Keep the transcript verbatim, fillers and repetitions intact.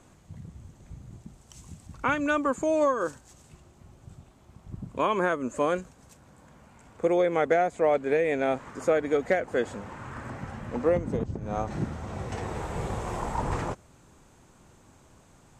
I'm number four. Well, I'm having fun. Put away my bass rod today and uh, decided to go catfishing and brim fishing now.